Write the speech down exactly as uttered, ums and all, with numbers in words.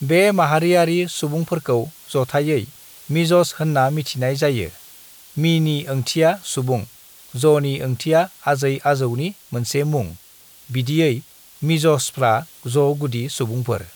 बे माहारियारि सुबुंफोरखौ जथाइयै मिज'स होनना मिथिनाय जायो। मीनि ओंथिया सुबुं, ज'नि ओंथिया आजै-आजौनि मोनसे मुं, बिदियै मिज'सफ्रा ज'गुदि सुबुंफोर।